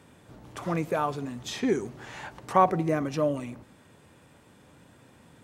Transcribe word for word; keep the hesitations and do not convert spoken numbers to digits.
twenty thousand two, property damage only.